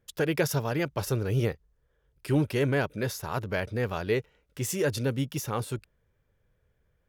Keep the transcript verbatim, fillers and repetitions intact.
مشترکہ سواریاں پسند نہیں ہیں کیونکہ میں اپنے ساتھ بیٹھنے والے کسی اجنبی کی سانسوں